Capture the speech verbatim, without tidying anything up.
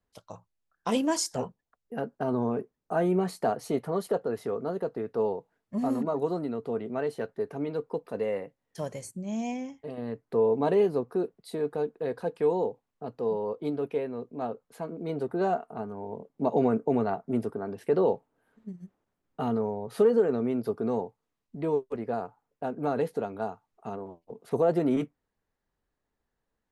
たか。会いました？いや、あの、会いましたし、楽しかったですよ。なぜかというと、あの、うん、まあ、ご存知の通り、マレーシアって多民族国家で、そうですね。えーっと、マレー族、中華、えー華僑、あと、インド系の、まあ、三民族が、あの、まあ、主、主な民族なんですけど、うん、あの、それぞれの民族の料理が、あ、まあ、レストランが、あの、そこら中にいっ